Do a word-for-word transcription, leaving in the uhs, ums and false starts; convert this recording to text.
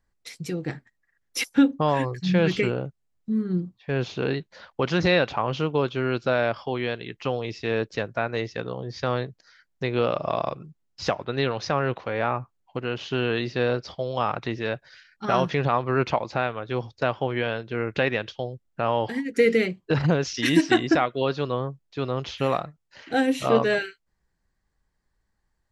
成就感，就哦，可能会更确实。嗯确实，我之前也尝试过，就是在后院里种一些简单的一些东西，像那个呃小的那种向日葵啊，或者是一些葱啊这些。然后啊平常不是炒菜嘛，就在后院就是摘点葱，然后 哎对对洗一洗，一下锅就能就能吃了。嗯是的，